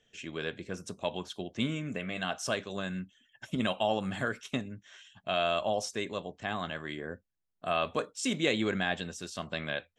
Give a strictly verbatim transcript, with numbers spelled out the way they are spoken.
issue with it because it's a public school team. They may not cycle in, you know, all American, uh, all state level talent every year. Uh, but C B A, you would imagine this is something that